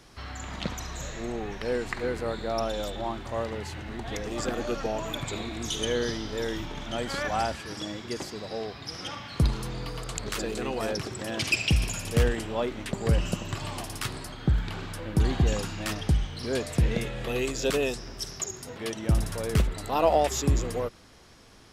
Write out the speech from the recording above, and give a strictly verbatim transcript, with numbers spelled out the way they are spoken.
Ooh, there's there's our guy uh, Juan Carlos Enrique. He's had a good ball game too. He's very very nice slasher, man. He gets to the hole. Taken away again. Very lightning quick. Enriquez, man, good team. Plays it in. Good young players. A lot of off-season work.